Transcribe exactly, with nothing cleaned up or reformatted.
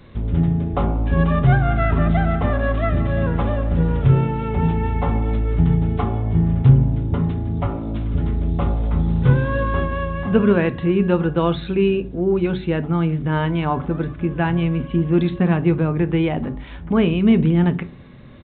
Dobroveče i dobrodošli u još jedno izdanje, oktobarsko izdanje emisije Izvorišta Radio Beograda jedan. Moje ime je Biljana